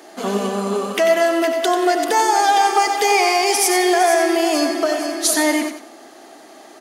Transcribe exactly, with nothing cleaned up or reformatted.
करम तुम दावत इस्लामी पर सर